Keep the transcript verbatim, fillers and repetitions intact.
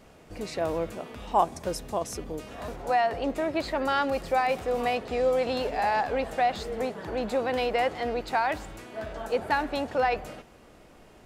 Turkish or hot as possible? Well, in Turkish hammam we try to make you really uh, refreshed, re rejuvenated and recharged. It's something like